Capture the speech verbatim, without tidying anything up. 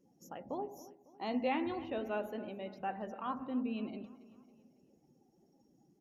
disciples. And Daniel shows us an image that has often been in